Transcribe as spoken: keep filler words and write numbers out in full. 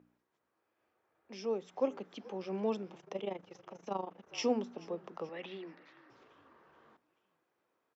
джой сколько типа уже можно повторять я сказала о чем мы с тобой поговорим